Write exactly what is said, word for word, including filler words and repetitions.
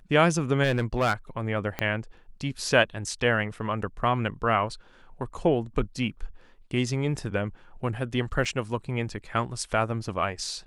The eyes of the man in black, on the other hand, deep set and staring from under prominent brows, were cold but deep. Gazing into them, one had the impression of looking into countless fathoms of ice.